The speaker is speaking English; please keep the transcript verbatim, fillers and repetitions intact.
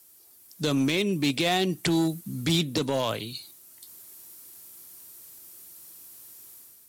the men began to beat the boy.